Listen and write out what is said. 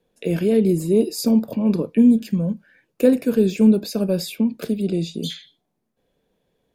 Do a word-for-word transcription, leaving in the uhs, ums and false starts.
est réalisé sans prendre uniquement quelques régions d'observation privilégiées.